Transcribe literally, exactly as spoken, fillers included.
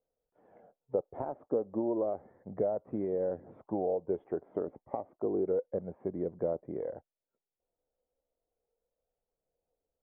The Pascagoula-Gautier School District serves Pascagoula and the city of Gautier.